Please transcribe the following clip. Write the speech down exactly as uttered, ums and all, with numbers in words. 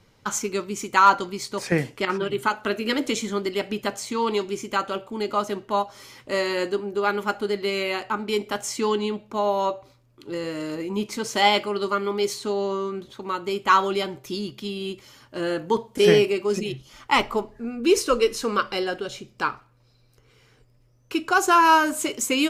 che ho visitato, ho visto sì, che hanno rifatto, praticamente ci sono delle abitazioni, ho visitato alcune cose un po' eh, dove hanno fatto delle ambientazioni un po' eh, inizio secolo, dove hanno messo insomma dei tavoli antichi, eh, botteghe, sì, così. Sì. Ecco, visto che insomma è la tua città, che cosa, se, se io